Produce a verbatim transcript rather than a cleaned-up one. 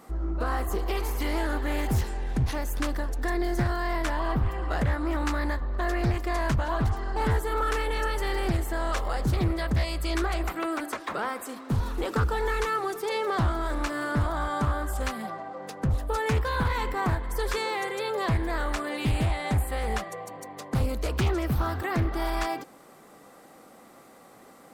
Party it's still bitch. Hess nigga, gun is all I love. But I'm human, I really care about. You know some mommy never say so. I change after eating my fruits. Party, nigga kona na mutima wanga onse. Ulika weka, so sharing na uliese. Are you taking me for granted?